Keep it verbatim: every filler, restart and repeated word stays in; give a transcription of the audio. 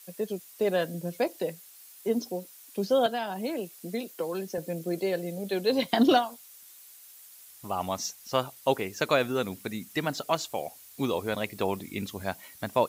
Det, du, det er da den perfekte intro. Du sidder der helt vildt dårligt til at finde på idéer lige nu. Det er jo det, det handler om. Vamos. Så, okay, så går jeg videre nu. Fordi det man så også får, ud over at høre en rigtig dårlig intro her, man får